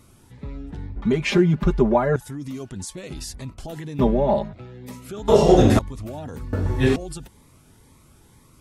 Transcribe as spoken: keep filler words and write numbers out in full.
Make sure you put the wire through the open space and plug it in the wall. Fill the holding cup with water. It holds a